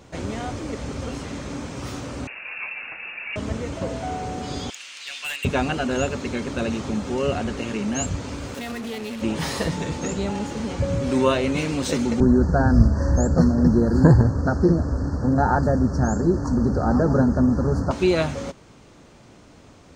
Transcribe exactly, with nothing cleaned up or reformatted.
Yang paling dikangen adalah ketika kita lagi kumpul ada Teh Rina sama dia nih. Di dia musuhnya. Dua ini musuh bebuyutan kayak Tom and Jerry, tapi nggak ada dicari, begitu ada berantem terus. Tapi ya